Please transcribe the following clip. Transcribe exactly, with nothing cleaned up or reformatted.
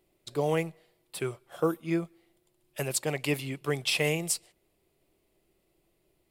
is going to hurt you and that's going to give you, bring chains,